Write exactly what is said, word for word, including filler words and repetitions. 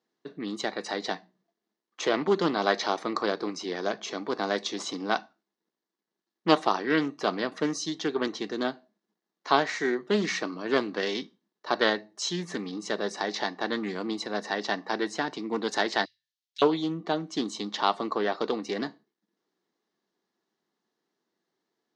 名下的财产，全部都拿来查封扣押冻结了，全部拿来执行了。那法院怎么样分析这个问题的呢？他是为什么认为他的妻子名下的财产，他的女儿名下的财产，他的家庭共同财产都应当进行查封扣押和冻结呢？